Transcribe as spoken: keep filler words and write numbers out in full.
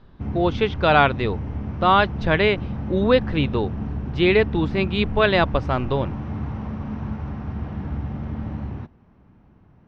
कोशश करा'रदे ओ, तां छड़े उ'ऐ खरीदो जेह्‌ड़े तुसें गी भलेआं पसंद होन।